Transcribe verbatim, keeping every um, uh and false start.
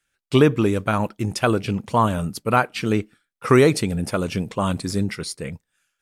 glibly about intelligent clients, but actually creating an intelligent client is interesting.